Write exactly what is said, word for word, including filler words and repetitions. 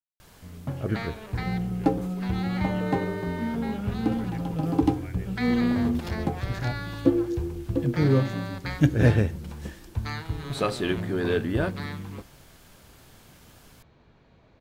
अभिप्राय un peu loin. Ça c'est le curé d'Albiac.